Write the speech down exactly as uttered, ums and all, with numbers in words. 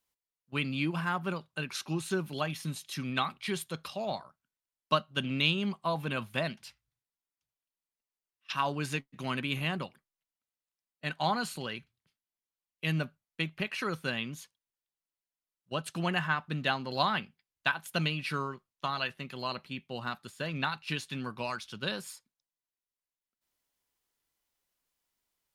when you have an, an exclusive license to not just the car, but the name of an event, how is it going to be handled? And honestly, in the big picture of things, what's going to happen down the line? That's the major thought I think a lot of people have to say, not just in regards to this.